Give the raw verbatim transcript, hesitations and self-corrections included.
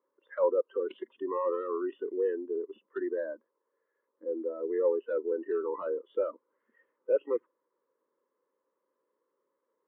held up to our sixty mile an hour recent wind, and it was pretty bad. And uh, we always have wind here in Ohio. So that's my